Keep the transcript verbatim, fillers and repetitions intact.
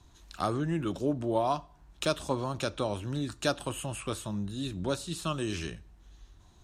Avenue de Grosbois, quatre-vingt-quatorze mille quatre cent soixante-dix Boissy-Saint-Léger